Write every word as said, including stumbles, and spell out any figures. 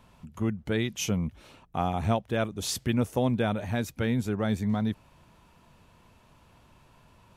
Good Beach and uh, helped out at the Spinathon down at Has Beens. They're raising money.